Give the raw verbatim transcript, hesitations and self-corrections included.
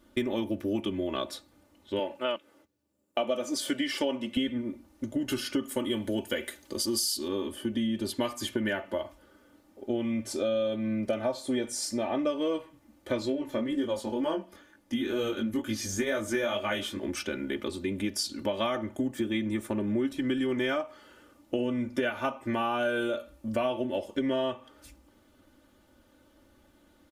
zehn Euro Brot im Monat. So. Ja. Aber das ist für die schon, die geben ein gutes Stück von ihrem Brot weg. Das ist äh, für die, das macht sich bemerkbar. Und ähm, dann hast du jetzt eine andere Person, Familie, was auch immer, die äh, in wirklich sehr, sehr reichen Umständen lebt. Also denen geht es überragend gut. Wir reden hier von einem Multimillionär. Und der hat mal, warum auch immer,